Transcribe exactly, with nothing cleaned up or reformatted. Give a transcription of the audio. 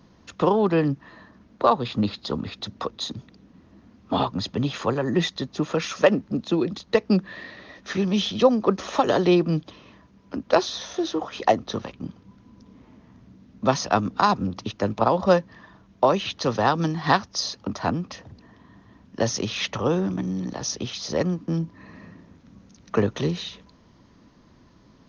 Sprudeln brauche ich nichts, um mich zu putzen. Morgens bin ich voller Lüste zu verschwenden, zu entdecken, fühle mich jung und voller Leben, und das versuche ich einzuwecken. Was am Abend ich dann brauche, euch zu wärmen Herz und Hand, lass ich strömen, lass ich senden, glücklich